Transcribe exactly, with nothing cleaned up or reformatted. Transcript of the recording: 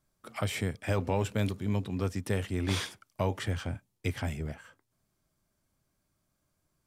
als je heel boos bent op iemand omdat hij tegen je liegt, ook zeggen, ik ga hier weg.